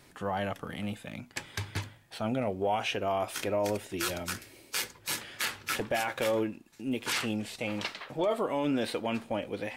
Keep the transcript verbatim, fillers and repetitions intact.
dried up or anything. So I'm going to wash it off, get all of the um, tobacco, nicotine stains. Whoever owned this at one point was a